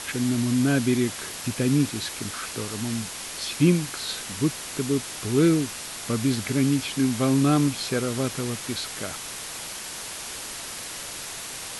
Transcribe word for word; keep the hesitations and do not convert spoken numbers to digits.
бешеному на берег титаническим штормом. Сфинкс будто бы плыл по безграничным волнам сероватого песка.